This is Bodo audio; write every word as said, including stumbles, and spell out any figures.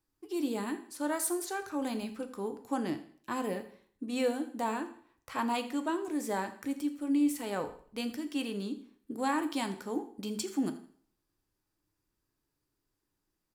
खनगिरिया सरासनस्रा खावलायनायफोरखौ खनो, आरो बियो दा थानाय गोबां रोजा कृतिफोरनि सायाव देंखोगिरिनि गुवार गियानखौ दिन्थिफुङो।